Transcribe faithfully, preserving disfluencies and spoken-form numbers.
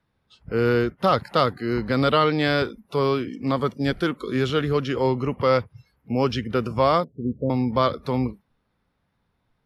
Yy, tak, tak. Generalnie to nawet nie tylko, jeżeli chodzi o grupę Młodzik D dwa, czyli tą, tą